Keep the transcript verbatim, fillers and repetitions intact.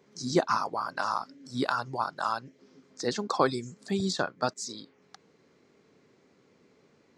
以牙還牙，以眼還眼，這種概念非常不智